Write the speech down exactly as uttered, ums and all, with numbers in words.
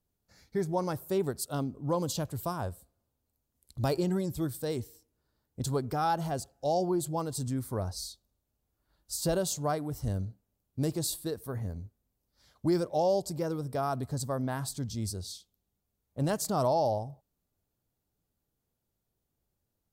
Here's one of my favorites, um, Romans chapter five. By entering through faith into what God has always wanted to do for us, set us right with Him, make us fit for Him. We have it all together with God because of our Master Jesus. And that's not all.